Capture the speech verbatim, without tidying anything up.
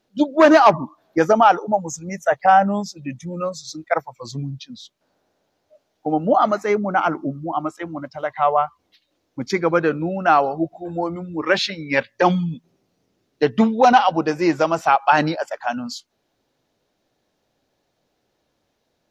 duk wani abu ya zama al'ummar musulmi tsakaninsu da junansu sun karfafa zumuncinsu. Kuma mu a matsayinmu na al'ummu, a matsayinmu na talakawa, mu ci gaba da nuna wa hukumominmu rashin yardanmu da duk wani abu da zai zama saɓani a tsakaninsu.